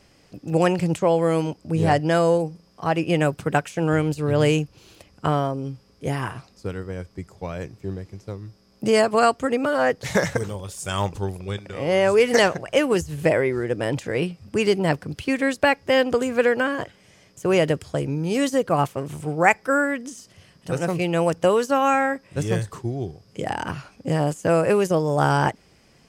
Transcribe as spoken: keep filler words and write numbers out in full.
one control room. We yeah. had no audio, you know, production rooms really. Um, yeah. So that everybody has to be quiet if you're making something? Yeah, well, pretty much. With all the soundproof windows. Yeah, we didn't have, it was very rudimentary. We didn't have computers back then, believe it or not. So we had to play music off of records. I don't that know sounds, if you know what those are. That yeah. sounds cool. Yeah, yeah. So it was a lot.